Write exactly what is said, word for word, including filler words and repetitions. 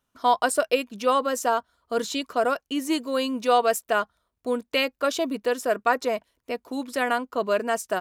हो असो एक जॉब आसा हरशीं खरो इजी गोईंग जॉब आसता पूण तें कशें भितर सरपाचें तें खूब जाणांक खबर नासता